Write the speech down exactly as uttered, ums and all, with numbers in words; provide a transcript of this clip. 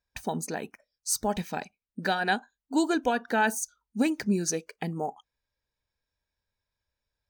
platforms like Spotify, Gaana, Google Podcasts, Wink Music, and more.